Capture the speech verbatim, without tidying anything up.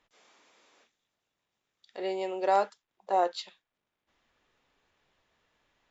ленинград дача